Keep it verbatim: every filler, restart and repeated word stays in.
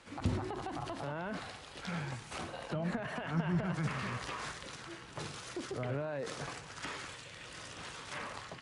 Huh? Don't. Right. Right.